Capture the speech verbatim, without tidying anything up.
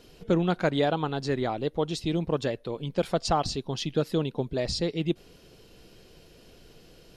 Per una carriera manageriale può gestire un progetto, interfacciarsi con situazioni complesse e di